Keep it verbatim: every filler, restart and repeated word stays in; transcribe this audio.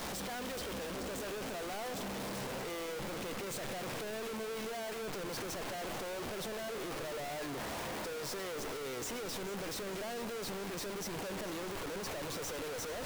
cambios que tenemos que hacer de traslados, eh, porque hay que sacar todo el inmobiliario, tenemos que sacar todo el personal y trasladarlo. Entonces, eh, sí, es una inversión grande, es una inversión de cincuenta millones de colones que vamos a hacer en ese año.